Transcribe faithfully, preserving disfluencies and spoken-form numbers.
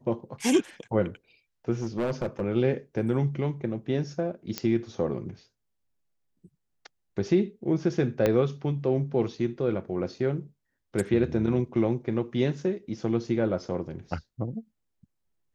Bueno, entonces vamos a ponerle tener un clon que no piensa y sigue tus órdenes. Pues sí, un sesenta y dos punto uno por ciento de la población prefiere tener un clon que no piense y solo siga las órdenes. ¿No?